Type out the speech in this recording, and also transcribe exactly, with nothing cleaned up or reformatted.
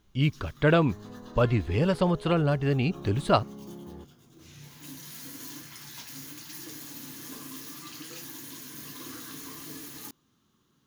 ఈ కట్టడం పదివేల సంవత్సరాల నాటిదని తెలుసా?